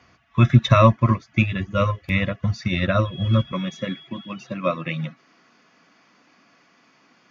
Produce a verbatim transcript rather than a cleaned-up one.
Fue fichado por los Tigres dado que era considerado una promesa del fútbol salvadoreño.